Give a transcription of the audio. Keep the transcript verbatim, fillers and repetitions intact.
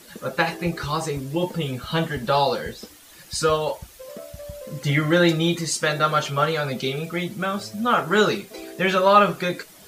but that thing costs a whooping one hundred dollars. So, do you really need to spend that much money on a gaming grade mouse? Not really. There's a lot of good